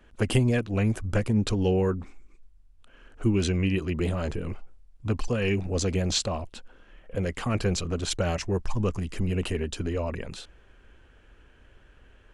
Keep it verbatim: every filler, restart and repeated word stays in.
The king at length beckoned to Lord, who was immediately behind him. The play was again stopped, and the contents of the dispatch were publicly communicated to the audience.